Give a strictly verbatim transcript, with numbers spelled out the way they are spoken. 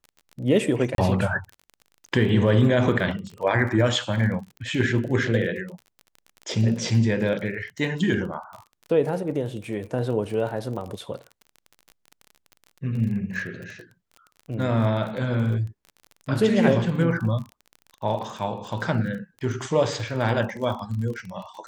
也许会感兴趣。好的，对，我应该会感兴趣。我还是比较喜欢这种叙事故事类的这种情情节的，这是电视剧是吧？对，它是个电视剧，但是我觉得还是蛮不错的。嗯，嗯是的，是的。嗯，那呃啊，你最近还最近好像没有嗯什么好好好看的，就是除了《死神来了》之外，好像没有什么好